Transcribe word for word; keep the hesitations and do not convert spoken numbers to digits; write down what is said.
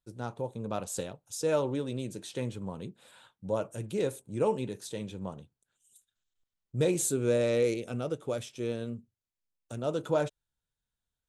is not talking about a sale. A sale really needs exchange of money, but a gift, you don't need exchange of money. Meisaveh, another question, another question.